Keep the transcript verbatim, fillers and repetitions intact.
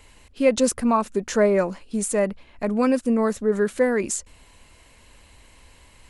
He had just come off the trail, he said, at one of the North River ferries.